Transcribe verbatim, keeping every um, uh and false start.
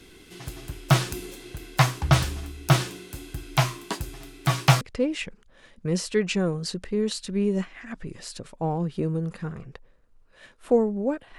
Mister Jones appears to be the happiest of all humankind. For what